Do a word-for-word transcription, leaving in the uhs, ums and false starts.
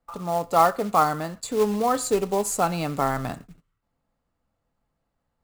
optimal dark environment to a more suitable sunny environment.